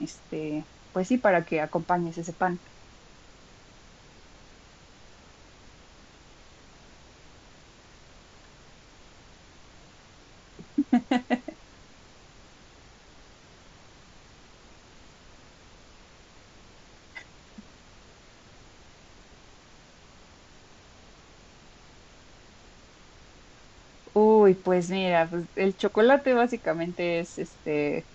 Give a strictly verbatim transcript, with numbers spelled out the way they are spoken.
este, pues sí, para que acompañes ese pan. Uy, pues mira, pues el chocolate básicamente es este